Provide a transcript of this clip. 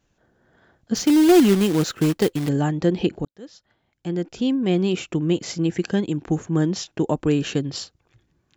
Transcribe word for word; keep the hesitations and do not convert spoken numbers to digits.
a similar unit was created in the London headquarters and the team managed to make significant improvements to operations